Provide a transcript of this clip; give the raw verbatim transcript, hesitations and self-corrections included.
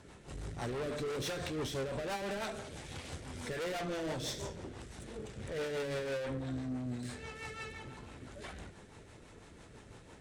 al igual que Jackie uso la palabra, creamos eh,